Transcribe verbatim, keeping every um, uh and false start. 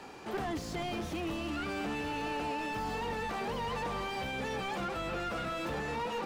Προσέχει.